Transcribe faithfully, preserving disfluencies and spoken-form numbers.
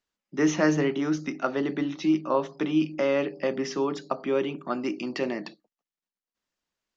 This has reduced the availability of pre-air episodes appearing on the Internet.